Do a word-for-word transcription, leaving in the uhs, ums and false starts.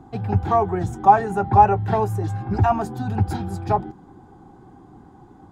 Making progress. God is a God of process. Me, I'm a student to this drop.